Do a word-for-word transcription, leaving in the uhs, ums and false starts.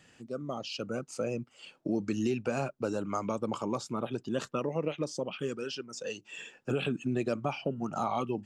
نجمع الشباب فاهم. وبالليل بقى بدل ما بعد ما خلصنا رحله اليخت نروح الرحله الصباحيه بلاش المسائيه، نروح نجمعهم ونقعدهم